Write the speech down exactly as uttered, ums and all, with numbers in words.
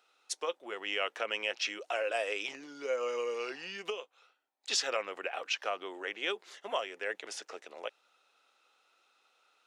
Facebook, where we are coming at you live. Just head on over to Out Chicago Radio, and while you're there, give us a click and a like.